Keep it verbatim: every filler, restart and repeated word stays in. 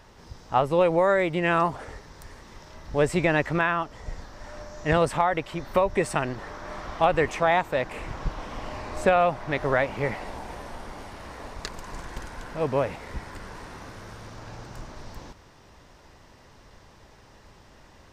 I was really worried, you know, was he gonna come out? And it was hard to keep focus on other traffic. So, make a right here. Oh boy.